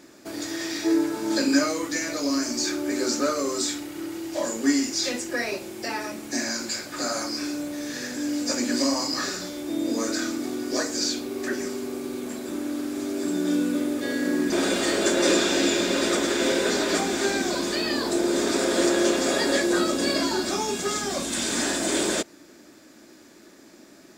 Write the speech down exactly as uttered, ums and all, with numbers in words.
And no dandelions, because those are weeds. It's great, Dad. And um, I think your mom would like this for you.